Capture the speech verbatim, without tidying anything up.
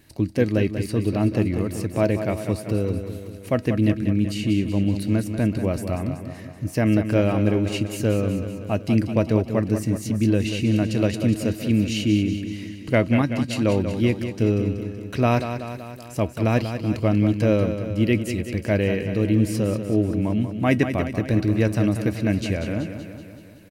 ascultări la episodul anterior. Se pare că a fost foarte bine primit și vă mulțumesc pentru asta. Înseamnă că am reușit să ating poate o coardă sensibilă și în același timp să fim și pragmatici la obiect, clar sau clari într-o anumită direcție pe care dorim să o urmăm mai departe pentru viața noastră financiară.